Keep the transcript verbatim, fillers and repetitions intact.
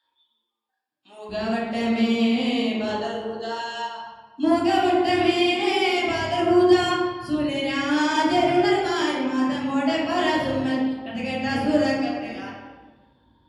മുഖവട്ടമേ ബദറുദാ മുഖവട്ടമേ ബദറുദാ സുരരാജരുണർമാർ മാതമോടെ പറസുമൽ കഥകേട്ട സുരകട്ട